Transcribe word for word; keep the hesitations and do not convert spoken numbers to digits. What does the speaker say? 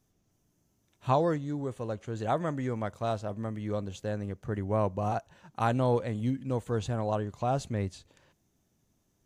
How are you with electricity? I remember you in my class. I remember you understanding it pretty well, but I know, and you know firsthand, a lot of your classmates,